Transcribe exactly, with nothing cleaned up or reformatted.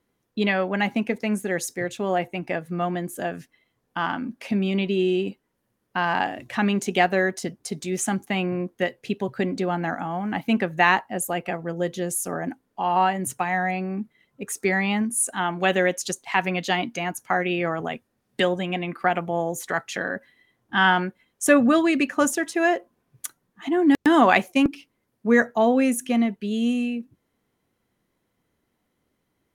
you know, when I think of things that are spiritual, I think of moments of um, community uh, coming together to to do something that people couldn't do on their own. I think of that as like a religious or an awe-inspiring experience, um, whether it's just having a giant dance party or like building an incredible structure. Um, so will we be closer to it? I don't know. I think we're always going to be